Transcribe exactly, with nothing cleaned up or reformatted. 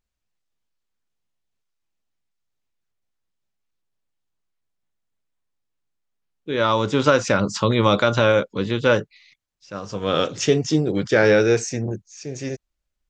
对呀，我就在想成语嘛，刚才我就在想什么"千金无价"呀，这新新新